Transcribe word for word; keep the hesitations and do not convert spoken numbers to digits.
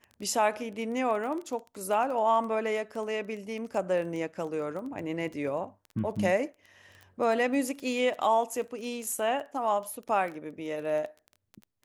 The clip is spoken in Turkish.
Bir şarkıyı dinliyorum, çok güzel. O an böyle yakalayabildiğim kadarını yakalıyorum. Hani ne diyor? Hı hı. Okey. Böyle müzik iyi, altyapı iyiyse tamam süper gibi bir yere